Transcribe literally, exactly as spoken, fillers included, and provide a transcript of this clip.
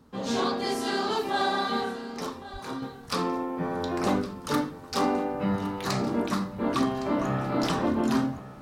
Chantez ce refrain.